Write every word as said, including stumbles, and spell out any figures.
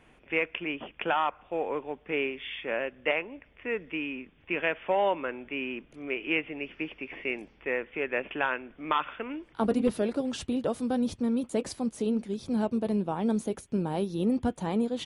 wirklich klar proeuropäisch äh, denkt, die die Reformen, die irrsinnig wichtig sind äh, für das Land, machen. Aber die Bevölkerung spielt offenbar nicht mehr mit. Sechs von zehn Griechen haben bei den Wahlen am sechsten Mai jenen Parteien ihre